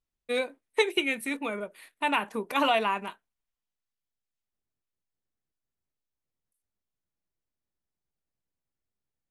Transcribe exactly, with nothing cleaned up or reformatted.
เออไม่มีเงินซื้อหวยแบบขนาดถูกเก้าร้อยล้านอะ